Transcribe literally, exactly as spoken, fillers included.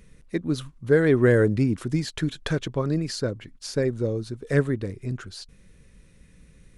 It was very rare indeed for these two to touch upon any subject save those of everyday interest.